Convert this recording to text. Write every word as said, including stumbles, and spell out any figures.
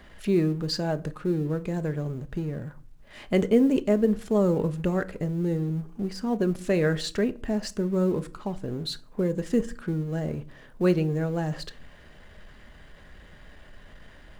Few beside the crew were gathered on the pier, And in the ebb and flow of dark and moon We saw them fare straight past the row of coffins Where the fifth crew lay, waiting their last